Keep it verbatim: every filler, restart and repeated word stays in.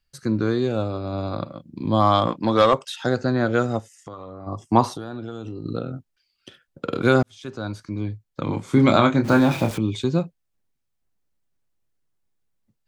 اسكندرية آه، ما ما جربتش حاجة تانية غيرها في آه، في مصر يعني غير ال... غيرها في الشتاء يعني اسكندرية. طب في أماكن تانية أحلى في الشتاء؟